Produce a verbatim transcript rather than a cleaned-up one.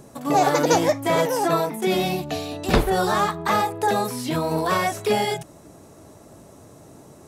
Pour un état de santé, il fera attention à ce que